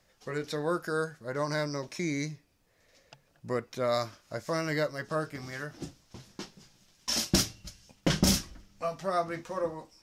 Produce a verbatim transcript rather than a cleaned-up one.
But it's a worker. I don't have no key. But uh, I finally got my parking meter. I'll probably put a